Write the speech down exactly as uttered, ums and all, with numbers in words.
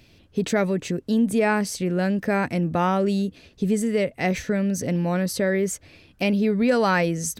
He traveled to India, Sri Lanka, and Bali. He visited ashrams and monasteries, and he realized